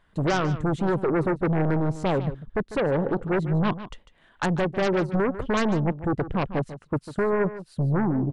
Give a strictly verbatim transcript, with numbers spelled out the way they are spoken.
round to see if it was open on any side, but saw it was not, and that there was no climbing up to the top, as it was so smooth